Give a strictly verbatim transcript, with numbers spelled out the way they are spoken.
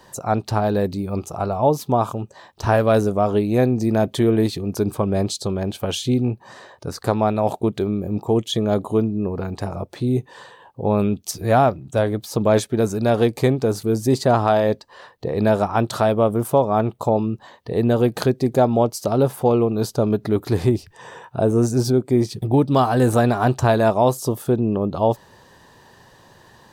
Anteile, die uns alle ausmachen. Teilweise variieren sie natürlich und sind von Mensch zu Mensch verschieden. Das kann man auch gut im, im Coaching ergründen oder in Therapie. Und ja, da gibt es zum Beispiel das innere Kind, das will Sicherheit, der innere Antreiber will vorankommen, der innere Kritiker motzt alle voll und ist damit glücklich. Also es ist wirklich gut, mal alle seine Anteile herauszufinden und auf